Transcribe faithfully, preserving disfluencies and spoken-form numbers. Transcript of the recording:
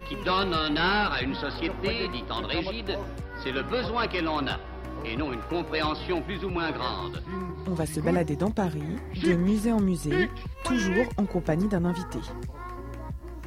Qui donne un art à une société, dit-on rigide, c'est le besoin qu'elle en a, et non une compréhension plus ou moins grande. On va se balader dans Paris, de musée en musée, toujours en compagnie d'un invité.